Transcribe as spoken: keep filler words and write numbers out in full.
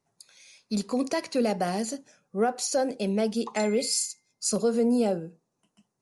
Ils contactent la base, Robson et Maggie Harris sont revenus à eux.